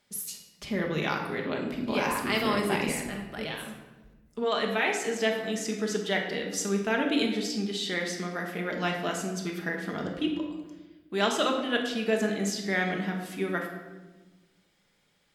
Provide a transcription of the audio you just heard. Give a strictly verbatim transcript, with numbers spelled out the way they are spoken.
It's terribly awkward when people yeah, ask me I'm for always advice. Like, yeah. Well, advice is definitely super subjective, so we thought it would be interesting to share some of our favorite life lessons we've heard from other people. We also opened it up to you guys on Instagram and have a few of our